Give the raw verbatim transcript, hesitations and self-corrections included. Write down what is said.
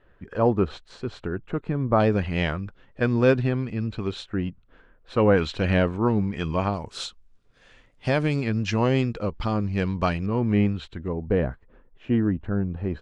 The eldest sister took him by the hand and led him into the street, so as to have room in the house. Having enjoined upon him by no means to go back, she returned hastily.